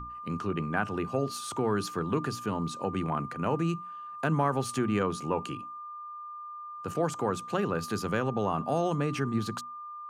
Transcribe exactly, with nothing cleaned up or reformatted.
including Natalie Holt's scores for Lucasfilm's Obi-Wan Kenobi and Marvel Studios' Loki. The Four Scores playlist is available on all major music